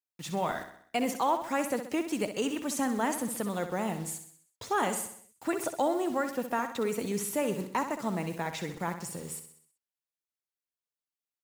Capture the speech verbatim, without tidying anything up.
more. And is all priced at fifty to eighty percent less than similar brands. Plus, Quince only works with factories that use safe and ethical manufacturing practices.